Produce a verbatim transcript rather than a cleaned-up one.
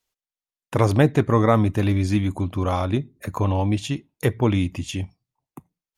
Trasmette programmi televisivi culturali, economici e politici.